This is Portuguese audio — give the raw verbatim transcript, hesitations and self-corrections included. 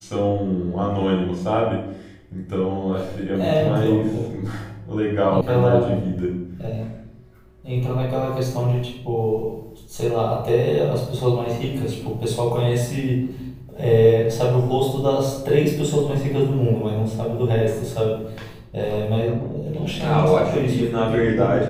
são anônimos, sabe? Então acho que seria muito é, mais então, legal a qualidade de vida. É, entra naquela questão de, tipo, sei lá, até as pessoas mais ricas, tipo, o pessoal conhece, é, sabe o rosto das três pessoas mais ricas do mundo, mas não sabe do resto, sabe? É, mas eu não acho que ah, eu acho que na verdade